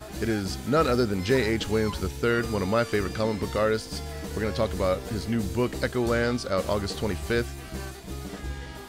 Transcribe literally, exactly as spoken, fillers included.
It is none other than J H Williams the third, one of my favorite comic book artists. We're going to talk about his new book, Echolands, out August twenty-fifth.